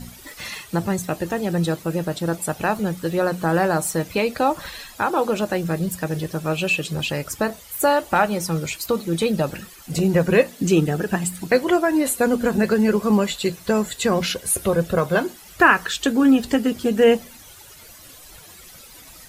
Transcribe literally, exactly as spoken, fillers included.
Na Państwa pytania będzie odpowiadać radca prawny Wioletta Lelas-Piejko, a Małgorzata Iwanicka będzie towarzyszyć naszej ekspertce. Panie są już w studiu. Dzień dobry. Dzień dobry. Dzień dobry Państwu. Regulowanie stanu prawnego nieruchomości to wciąż spory problem? Tak, szczególnie wtedy, kiedy